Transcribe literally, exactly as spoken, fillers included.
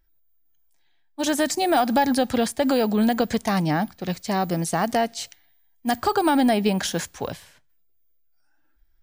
Może zaczniemy od bardzo prostego i ogólnego pytania, które chciałabym zadać. Na kogo mamy największy wpływ?